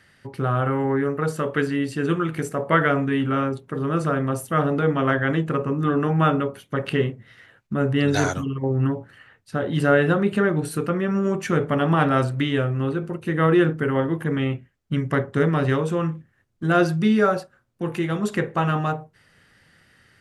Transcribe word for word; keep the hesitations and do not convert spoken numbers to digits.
Claro, y un resto, pues si, si es uno el que está pagando y las personas además trabajando de mala gana y tratándolo uno mal, no, pues para qué, más bien se Claro. pilla uno. O sea, y sabes a mí que me gustó también mucho de Panamá, las vías, no sé por qué Gabriel, pero algo que me impactó demasiado son las vías, porque digamos que Panamá